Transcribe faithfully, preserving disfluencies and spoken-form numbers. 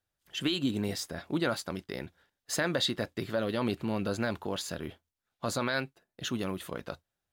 és végignézte, ugyanazt, amit én. Szembesítették vele, hogy amit mond, az nem korszerű. Hazament, és ugyanúgy folytat.